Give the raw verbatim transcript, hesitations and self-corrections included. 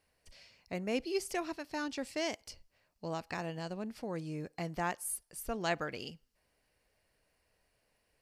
And maybe you still haven't found your fit. Well, I've got another one for you, and that's celebrity.